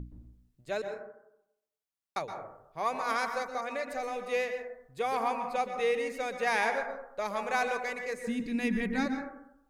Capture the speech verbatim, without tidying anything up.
जल्दी आउ। हम अहाँ से कहने छलहुँ जे जँ हम सब देरी सँ जायब तऽ हमरा लोकनि के सीट नहि भेटत।